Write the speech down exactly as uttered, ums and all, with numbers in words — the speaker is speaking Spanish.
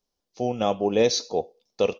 funambulesco